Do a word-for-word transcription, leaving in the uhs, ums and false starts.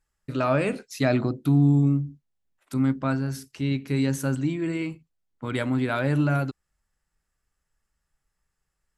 irla a ver. Si algo tú, tú me pasas qué, qué día estás libre, podríamos ir a verla.